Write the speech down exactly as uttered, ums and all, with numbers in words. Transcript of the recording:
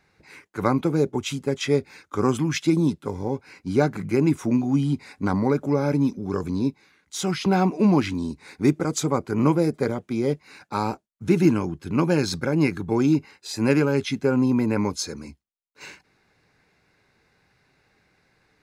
Kvantové počítače k rozluštění toho, jak geny fungují na molekulární úrovni, což nám umožní vypracovat nové terapie a vyvinout nové zbraně k boji s nevyléčitelnými nemocemi.